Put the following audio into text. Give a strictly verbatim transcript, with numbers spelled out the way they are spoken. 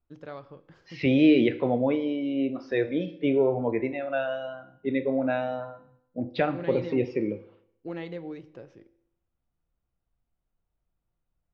el trabajo. Sí, y es como muy, no sé, místico, como que tiene una, tiene como una, un charm, Un por aire, así decirlo. un aire budista, sí.